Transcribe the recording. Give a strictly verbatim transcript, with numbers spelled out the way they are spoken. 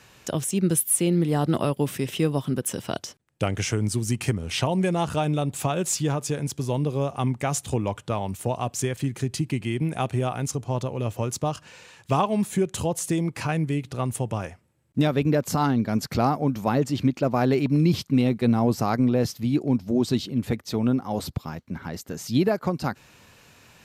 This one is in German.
auf sieben bis zehn Milliarden Euro für vier Wochen beziffert. Dankeschön, Susi Kimmel. Schauen wir nach Rheinland-Pfalz. Hier hat es ja insbesondere am Gastro-Lockdown vorab sehr viel Kritik gegeben. R P A eins Reporter Olaf Holzbach. Warum führt trotzdem kein Weg dran vorbei? Ja, wegen der Zahlen ganz klar und weil sich mittlerweile eben nicht mehr genau sagen lässt, wie und wo sich Infektionen ausbreiten, heißt es. Jeder Kontakt